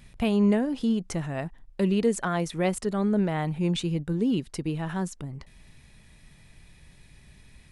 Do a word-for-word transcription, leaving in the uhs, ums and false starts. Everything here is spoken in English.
Paying no heed to her, Olida's eyes rested on the man whom she had believed to be her husband.